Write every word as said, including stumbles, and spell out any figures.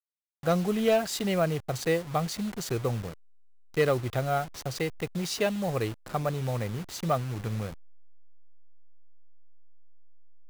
गांगुलीआ सिनेमानि फारसे बांसिन गोसो दंमोन, जेराव बिथाङा सासे टेकनिशियान महरै खामानि मावनायनि सिमां नुदोंमोन।